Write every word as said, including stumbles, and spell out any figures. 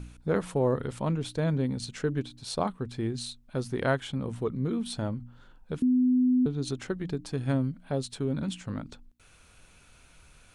Therefore, if understanding is attributed to Socrates as the action of what moves him, if it is attributed to him as to an instrument.